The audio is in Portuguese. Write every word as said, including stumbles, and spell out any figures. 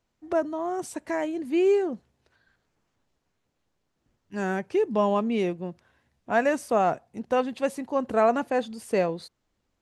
Nossa, caindo, viu? Ah, que bom, amigo. Olha só, então a gente vai se encontrar lá na festa do Celso.